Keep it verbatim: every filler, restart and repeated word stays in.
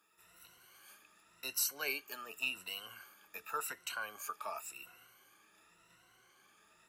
It's late in the evening, a perfect time for coffee.